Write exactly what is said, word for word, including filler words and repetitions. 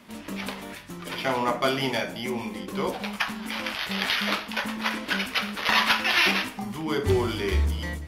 Facciamo una pallina di un dito, due bolle di